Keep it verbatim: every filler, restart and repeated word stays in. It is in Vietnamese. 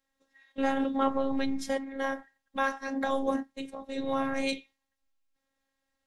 là lúc mà vợ mình sinh là ba tháng đầu thì có bị ngoài